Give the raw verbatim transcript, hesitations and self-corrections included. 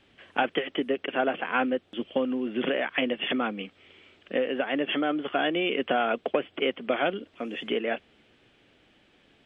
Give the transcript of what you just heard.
أبتعت دك ثلاث عامات زخونو زرع عينة حمامي إذا عينة حمام زخاني تا قوست إتبهل خمسة حجيليات